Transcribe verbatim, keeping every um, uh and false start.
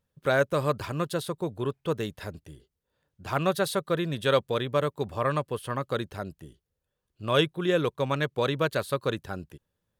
ପ୍ରାୟତଃ ଧାନ ଚାଷକୁ ଗୁରୁତ୍ୱ ଦେଇଥାନ୍ତି । ଧାନ ଚାଷ କରି ନିଜର ପରିବାରକୁ ଭରଣ ପୋଷଣ କରିଥାନ୍ତି । ନଈକୂଳିଆ ଲୋକମାନେ ପରିବା ଚାଷ କରିଥାନ୍ତି ।